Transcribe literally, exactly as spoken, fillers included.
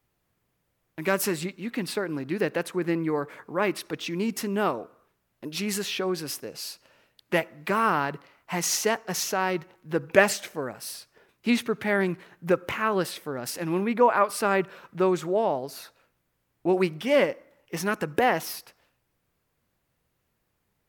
And God says, you, you can certainly do that. That's within your rights, but you need to know, and Jesus shows us this, that God has set aside the best for us. He's preparing the palace for us. And when we go outside those walls, what we get is not the best,